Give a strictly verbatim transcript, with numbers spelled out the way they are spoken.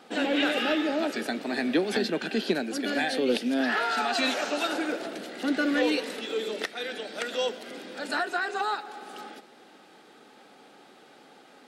松井さん、この辺両選手の駆け引きなんですけどね。そうですね。反対の前に。入るぞ入るぞ入るぞ。入るぞ入るぞ。